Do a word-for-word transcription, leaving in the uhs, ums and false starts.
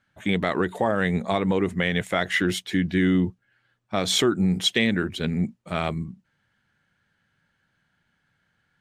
talking about requiring automotive manufacturers to do uh, certain standards and um,